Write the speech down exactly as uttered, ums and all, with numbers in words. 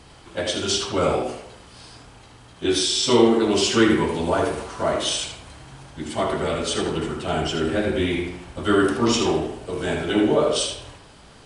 Exodus twelve is so illustrative of the life of Christ. We've talked about it several different times there. It had to be a very personal event, and it was.